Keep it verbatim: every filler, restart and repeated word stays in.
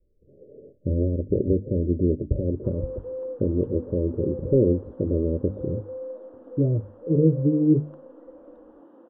A lot of what we're trying to do with the podcast and what we're trying to encourage among others. Yeah, it is the